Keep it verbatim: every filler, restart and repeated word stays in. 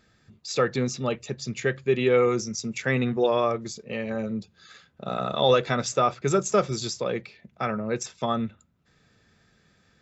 start doing some like tips and trick videos and some training vlogs and uh, all that kind of stuff, because that stuff is just like, I don't know, it's fun.